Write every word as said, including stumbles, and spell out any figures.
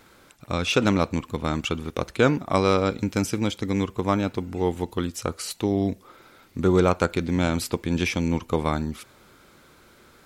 Siedem lat nurkowałem przed wypadkiem, ale intensywność tego nurkowania to było w okolicach stu. Były lata, kiedy miałem sto pięćdziesiąt nurkowań.